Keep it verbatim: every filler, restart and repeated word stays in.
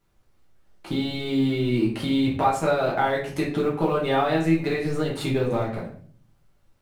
que, que passa a arquitetura colonial e as igrejas antigas lá, cara.